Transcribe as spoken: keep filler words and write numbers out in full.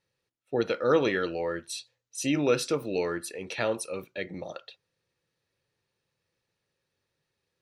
For the earlier lords, see List of lords and counts of Egmont.